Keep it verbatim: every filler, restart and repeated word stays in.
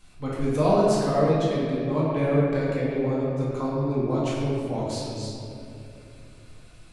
But with all its courage, it did not dare attack any one of the calmly watchful foxes.